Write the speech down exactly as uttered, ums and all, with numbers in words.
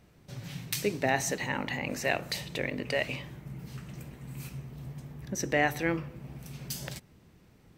Big basset hound hangs out during the day. There's a bathroom.